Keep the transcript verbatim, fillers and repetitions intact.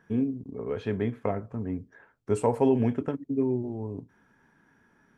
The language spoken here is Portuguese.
Hum, eu achei bem fraco também. O pessoal falou muito também do.